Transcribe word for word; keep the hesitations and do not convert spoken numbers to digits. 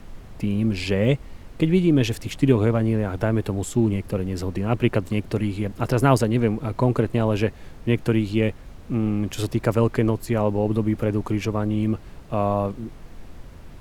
tým, že keď vidíme, že v tých štyroch evaníliách, dajme tomu, sú niektoré nezhody, napríklad v niektorých je, a teraz naozaj neviem konkrétne, ale že v niektorých je, čo sa týka Veľkej noci alebo období pred ukrižovaním,